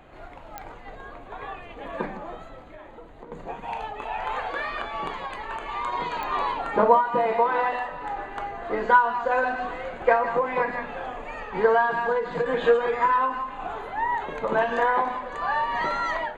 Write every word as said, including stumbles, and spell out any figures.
Devontae Bryant is now seventh. California, your last place finisher right now from Ed Merrill.